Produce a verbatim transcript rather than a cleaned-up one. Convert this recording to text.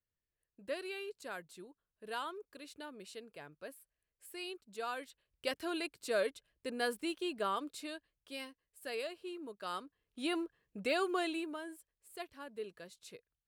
دٔریایہِ چاٹجو، Ram Krishna mission campus, Saint George Catholic church تہٕ نزدیٖکی گام چھِ کینٛہہ سیاحتی مقام یِم دیومالی منٛز سٮ۪ٹھاہ دلکش چھِ۔